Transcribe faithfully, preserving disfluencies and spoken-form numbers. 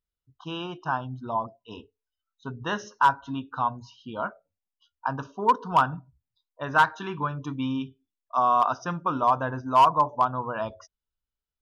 k times log a. So this actually comes here. And the fourth one is actually going to be uh, a simple law, that is log of one over x